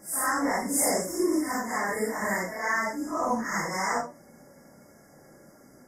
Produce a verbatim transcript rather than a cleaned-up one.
ทราบอย่างพิเศษที่มีคำถามหรืออะไรก็ได้ที่พระองค์อ่านแล้ว